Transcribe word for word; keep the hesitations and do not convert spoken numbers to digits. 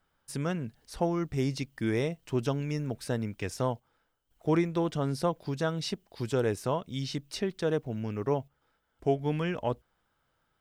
말씀은 서울 베이직교회 조정민 목사님께서 고린도전서 구 장 십구 절에서 이십칠 절의 본문으로 복음을 얻